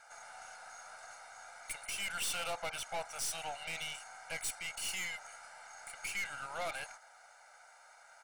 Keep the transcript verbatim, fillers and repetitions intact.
computer setup. I just bought this little mini X B Cube computer to run it.